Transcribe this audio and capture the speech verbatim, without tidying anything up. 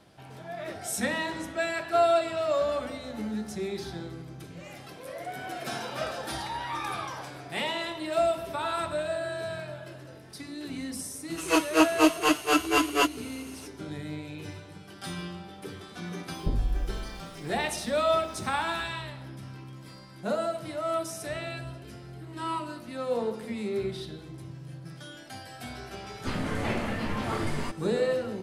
Sends back all your invitations, and your father to your sister he explained that's your time of yourself and all of your creation. Well,